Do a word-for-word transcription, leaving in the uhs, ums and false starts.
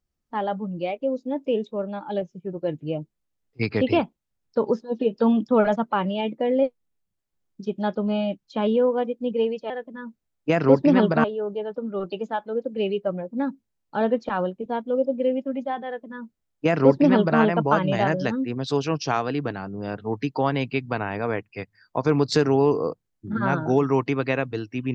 मसाला भुन गया है कि उसने तेल छोड़ना अलग से शुरू कर दिया है। ठीक है ठीक है। ठीक। तो उसमें फिर तुम थोड़ा सा पानी ऐड कर ले, जितना तुम्हें चाहिए होगा, जितनी ग्रेवी चाहिए रखना। यार तो रोटी उसमें में हल्का बना। ही होगी, अगर तुम रोटी के साथ लोगे तो ग्रेवी कम रखना, और अगर चावल के साथ लोगे तो ग्रेवी थोड़ी ज्यादा रखना। यार तो रोटी उसमें में हल्का बनाने हल्का में बहुत पानी मेहनत डालना। लगती है, मैं सोच रहा हूँ चावल ही बना लूं यार, रोटी कौन एक एक बनाएगा बैठ के। और फिर मुझसे रो ना हाँ गोल रोटी वगैरह बेलती भी